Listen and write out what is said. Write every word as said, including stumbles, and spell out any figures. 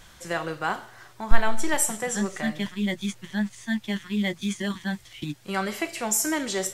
vers le bas. On ralentit la synthèse vocale. vingt-cinq avril à dix, vingt-cinq avril à dix heures vingt-huit. Et en effectuant ce même geste